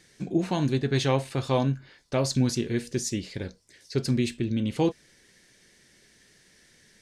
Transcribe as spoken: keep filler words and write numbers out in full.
Aufwand wieder beschaffen kann, das muss ich öfters sichern. So zum Beispiel meine Fotos